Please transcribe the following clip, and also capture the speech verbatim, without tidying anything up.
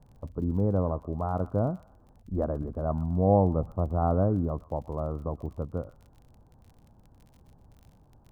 primera de la comarca, i ara havia quedat molt desfasada i els pobles del costat de...